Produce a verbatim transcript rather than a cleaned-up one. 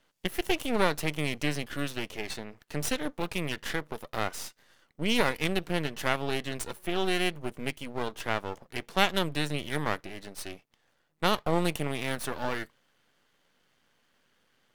If you're thinking about taking a Disney cruise vacation, consider booking your trip with us. We are independent travel agents affiliated with Mickey World Travel, a platinum Disney earmarked agency. Not only can we answer all your